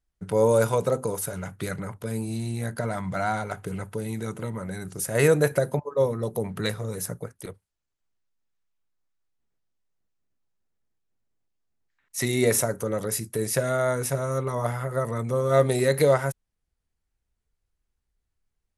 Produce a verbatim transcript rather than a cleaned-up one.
Puedo es otra cosa, las piernas pueden ir acalambradas, las piernas pueden ir de otra manera. Entonces ahí es donde está como lo, lo complejo de esa cuestión. Sí, exacto, la resistencia esa la vas agarrando a medida que vas